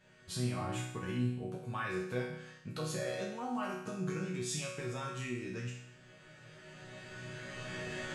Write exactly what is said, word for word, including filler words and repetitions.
Sim, eu acho por aí, ou um pouco mais até. Então assim, é, não é uma área tão grande assim, apesar de, de